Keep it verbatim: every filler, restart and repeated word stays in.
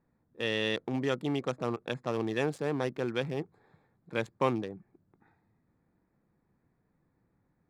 Eh, un bioquímico esta- estadounidense, Michael Behe, responde.